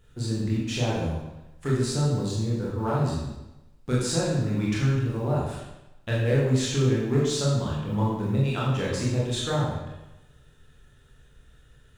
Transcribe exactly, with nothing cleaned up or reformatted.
was in deep shadow, for the sun was near the horizon. But suddenly we turned to the left, and there we stood in rich sunlight among the many objects he had described.